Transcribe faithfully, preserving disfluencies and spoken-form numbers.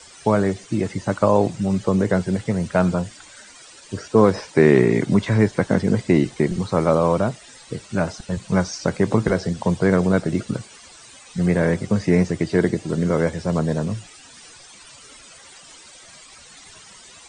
cuáles, y así he sacado un montón de canciones que me encantan. Justo, este, muchas de estas canciones que, que hemos hablado ahora, eh, las, las saqué porque las encontré en alguna película. Y mira, ve, qué coincidencia, qué chévere que tú también lo veas de esa manera, ¿no?